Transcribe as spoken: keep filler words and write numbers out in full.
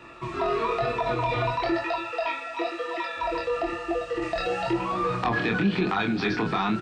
Auf der Winkelalbensesselbahn